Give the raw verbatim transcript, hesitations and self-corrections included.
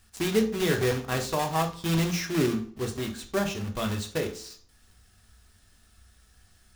Seated near him, I saw how keen and shrewd was the expression upon his face.